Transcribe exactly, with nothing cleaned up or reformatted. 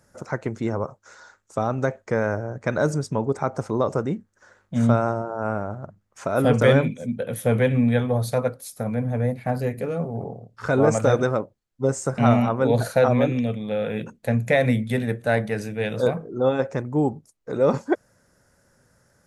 تتحكم فيها بقى. فعندك آه، كان ازمس موجود حتى في اللقطه دي. ف مم. فقال له تمام. فبين فبين قال له هساعدك تستخدمها، باين حاجة زي كده و... خلاه وعملها له. استخدمها. بس ح- مم. عمل وخد عمل منه ال... كان كائن الجلد بتاع الجاذبية ده، صح؟ اللي هو كان جوب اللي هو